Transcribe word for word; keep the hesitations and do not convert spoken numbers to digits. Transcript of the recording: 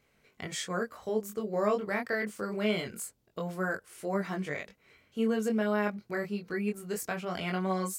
And Shork holds the world record for wins, over four hundred. He lives in Moab, where he breeds the special animals,